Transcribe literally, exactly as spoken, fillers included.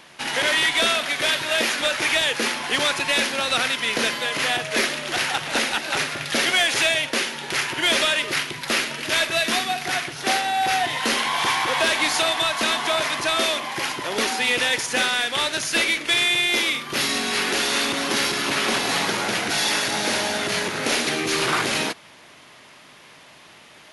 There you go. Congratulations once again. He wants to dance with all the honeybees. That's fantastic. Come here, Shane. Come here, buddy. Congratulations. One more time for Shane. Well, thank you so much. I'm Joey Fatone. And we'll see you next time on The Singing Bee.